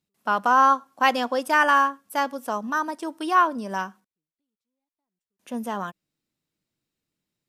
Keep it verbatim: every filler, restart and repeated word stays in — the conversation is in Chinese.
宝宝，快点回家啦，再不走，妈妈就不要你了。正在往